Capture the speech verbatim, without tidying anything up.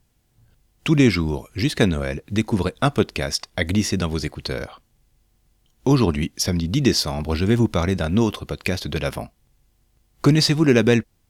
Tous les jours, jusqu'à Noël, découvrez un podcast à glisser dans vos écouteurs. Aujourd'hui, samedi dix décembre, je vais vous parler d'un autre podcast de l'Avent. Connaissez-vous le label